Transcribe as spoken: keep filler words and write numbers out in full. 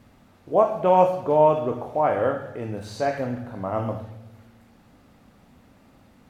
What doth God require in the second commandment?